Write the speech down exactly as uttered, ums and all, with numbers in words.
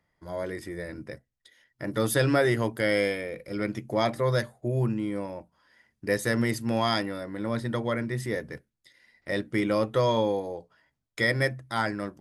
Vamos a ver el incidente. Entonces él me dijo que el veinticuatro de junio de ese mismo año, de mil novecientos cuarenta y siete, el piloto Kenneth Arnold